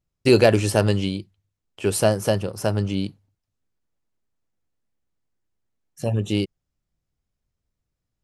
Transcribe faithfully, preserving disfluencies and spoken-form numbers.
这个概率是三分之一，就三三成三分之一，三分之一。